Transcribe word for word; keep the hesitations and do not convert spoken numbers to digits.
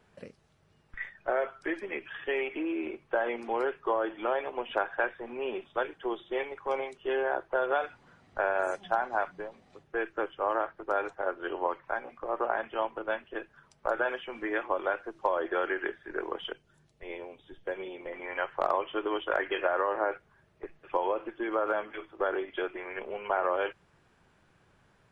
ببینید خیلی در این مورد گایدلاین مشخصی نیست، ولی توصیه میکنیم که حداقل چند هفته سه تا چهار هفته بعد تزریق واکسن این کار رو انجام بدن که بدنشون به یه حالت پایداری رسیده باشه، اون سیستم ایمنی اینا فعال شده باشه. اگه قرار هست اتفاقاتی توی بدن بیفته برای ایجاد ایمنی، اون مراحل